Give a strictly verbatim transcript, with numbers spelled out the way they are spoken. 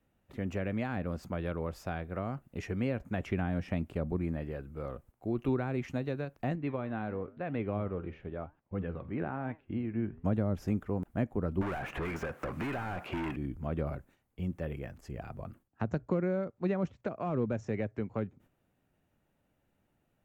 jön Jeremy Irons Magyarországra, és hogy miért ne csináljon senki a buli negyedből kulturális negyedet, Andy Vajnáról, de még arról is, hogy, a, hogy ez a világhírű magyar szinkron mekkora dúlást végzett a világhírű magyar intelligenciában. Hát akkor ugye most itt arról beszélgettünk, hogy